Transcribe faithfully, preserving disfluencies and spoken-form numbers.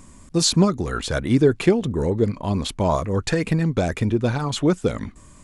The smugglers had either killed Grogan on the spot or taken him back into the house with them.